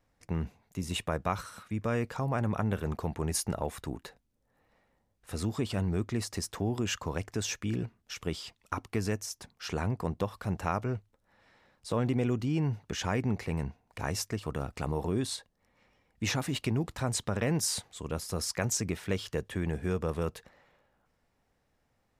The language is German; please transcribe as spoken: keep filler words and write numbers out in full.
die sich bei Bach wie bei kaum einem anderen Komponisten auftut. Versuche ich ein möglichst historisch korrektes Spiel, sprich abgesetzt, schlank und doch kantabel? Sollen die Melodien bescheiden klingen, geistlich oder glamourös? Wie schaffe ich genug Transparenz, sodass das ganze Geflecht der Töne hörbar wird?